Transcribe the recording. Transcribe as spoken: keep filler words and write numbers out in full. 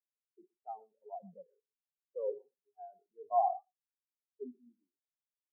it sounds a lot better. So we have your boss. Pretty easy.